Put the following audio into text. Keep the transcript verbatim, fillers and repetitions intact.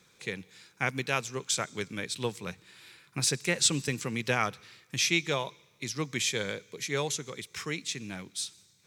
I have my dad's rucksack with me. It's lovely. And I said, get something from your dad. And she got his rugby shirt, but she also got his preaching notes.